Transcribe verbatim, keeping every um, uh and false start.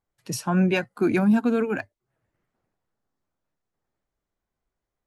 でさんびゃく、よんひゃくドルぐらい。